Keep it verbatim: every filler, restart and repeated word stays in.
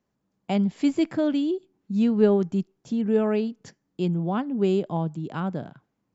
and physically you will deteriorate in one way or the other